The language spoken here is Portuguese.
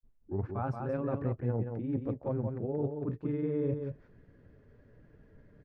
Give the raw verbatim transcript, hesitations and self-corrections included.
Eu faço, levo lá pra empenhar um pipa, corre um pouco, porque